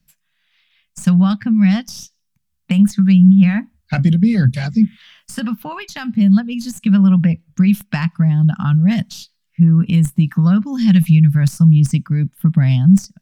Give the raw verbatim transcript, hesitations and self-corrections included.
So welcome, Rich. Thanks for being here. Happy to be here, Kathy. So before we jump in, let me just give a little bit brief background on Rich, who is the Global Head of Universal Music Group for Brands,